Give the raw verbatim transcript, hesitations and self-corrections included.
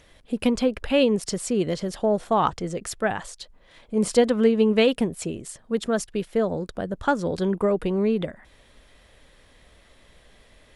He can take pains to see that his whole thought is expressed, instead of leaving vacancies which must be filled by the puzzled and groping reader.